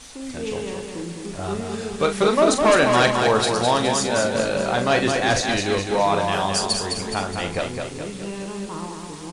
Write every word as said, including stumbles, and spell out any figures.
potential. Um, but for the most part in my course, as long as uh, I might just ask you to do a broad analysis where you can kind of make up